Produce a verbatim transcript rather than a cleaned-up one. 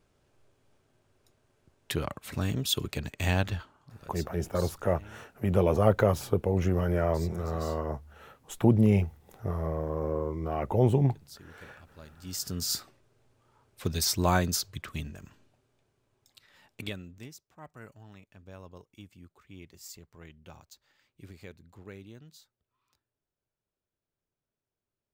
to our flame, so we can add. Pani starostka vydala zákaz používania studní na konzum. So we can apply distance for these lines between them. Again, this property only available if you create a separate dot. If you have the gradient,